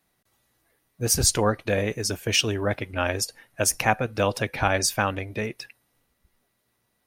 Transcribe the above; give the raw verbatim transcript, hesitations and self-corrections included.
This historic day is officially recognized as Kappa Delta Chi's founding date.